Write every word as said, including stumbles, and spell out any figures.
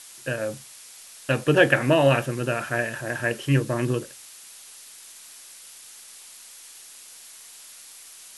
呃呃不太感冒啊什么的，还还还挺有帮助的。